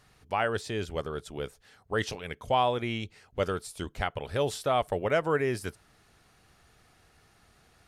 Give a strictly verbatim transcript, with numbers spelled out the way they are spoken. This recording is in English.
viruses, whether it's with racial inequality, whether it's through Capitol Hill stuff or whatever it is that